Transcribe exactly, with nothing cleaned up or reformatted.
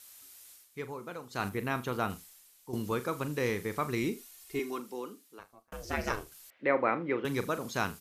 Hiệp hội Bất động sản Việt Nam cho rằng, cùng với các vấn đề về pháp lý, thì nguồn vốn là khó khăn dai dẳng, đeo bám nhiều doanh nghiệp bất động sản